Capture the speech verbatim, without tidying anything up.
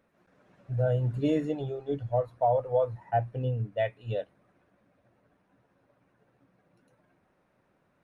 The increase in unit horsepower was happening that year.